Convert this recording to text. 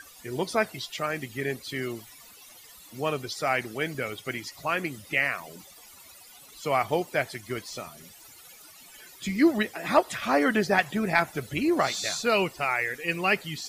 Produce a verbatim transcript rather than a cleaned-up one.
It looks like he's trying to get into one of the side windows, but he's climbing down. So I hope that's a good sign. Do you? Re- How tired does that dude have to be right now? So tired. And like you